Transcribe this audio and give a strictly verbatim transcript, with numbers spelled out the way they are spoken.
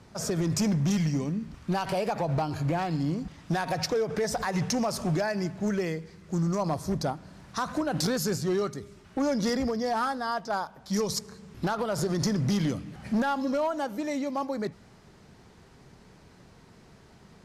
seventeen billion na akaweka kwa bank gani na akachukua hiyo pesa alituma siku gani kule kununua mafuta, hakuna traces yoyote. Huyo Njeri mwenyewe hana hata kiosk na ako na seventeen billion. Na mumeona vile hiyo mambo ime